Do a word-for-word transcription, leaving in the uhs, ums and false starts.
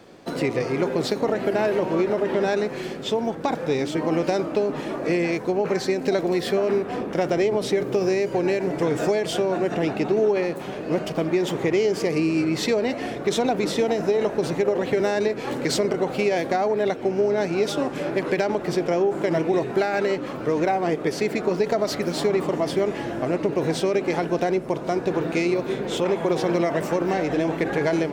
Chile. Y los consejos regionales, los gobiernos regionales, somos parte de eso y por lo tanto, eh, como presidente de la comisión, trataremos, ¿cierto?, de poner nuestros esfuerzos, nuestras inquietudes, nuestras también sugerencias y visiones, que son las visiones de los consejeros regionales, que son recogidas de cada una de las comunas y eso esperamos que se traduzca en algunos planes, programas específicos de capacitación y formación a nuestros profesores, que es algo tan importante porque ellos son el corazón de la reforma y tenemos que entregarles